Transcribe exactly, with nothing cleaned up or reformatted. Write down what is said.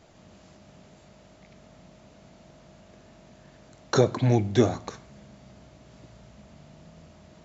как мудак